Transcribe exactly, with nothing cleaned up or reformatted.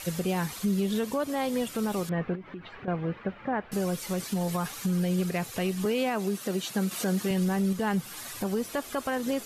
ноября. Ежегодная международная туристическая выставка открылась восьмого ноября в Тайбэе в выставочном центре Наньган. Выставка продлится